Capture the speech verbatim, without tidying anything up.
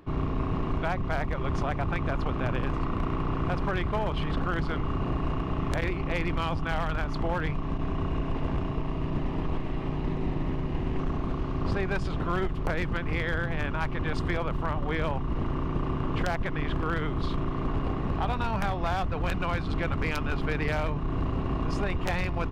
backpack, it looks like. I think that's what that is. That's pretty cool. She's cruising eighty, eighty miles an hour on that Sporty. See, this is grooved pavement here, and I can just feel the front wheel tracking these grooves. I don't know how loud the wind noise is going to be on this video. This thing came with